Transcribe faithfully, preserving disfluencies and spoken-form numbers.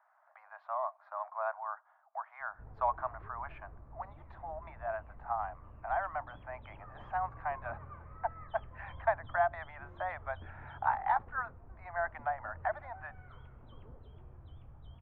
be the song. So I'm glad we're we're here. It's all come to fruition. When you told me that at the time, and I remember thinking, and this sounds kind of kind of crappy of me to say, but uh, after the American Nightmare, everything that